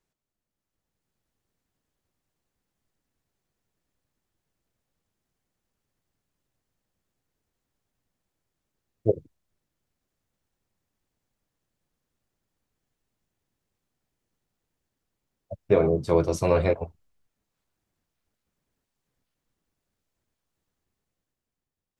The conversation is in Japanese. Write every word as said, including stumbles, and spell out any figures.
よね、ちょうどその辺。